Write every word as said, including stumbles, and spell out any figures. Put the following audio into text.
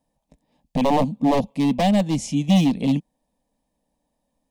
Pero los, los que van a decidir el